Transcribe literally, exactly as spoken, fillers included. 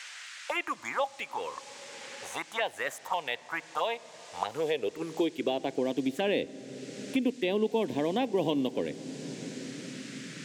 এইটো বিৰক্তিকৰ যেতিয়া জ্যেষ্ঠ নেতৃত্বই মানুহে নতুনকৈ কিবা এটা কৰাটো বিচাৰে কিন্তু তেওঁলোকৰ ধাৰণা গ্ৰহণ নকৰে